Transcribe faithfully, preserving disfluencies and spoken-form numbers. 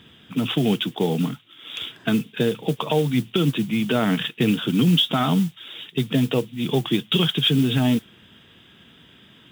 naar voren toe komen. En eh, ook al die punten die daarin genoemd staan, ik denk dat die ook weer terug te vinden zijn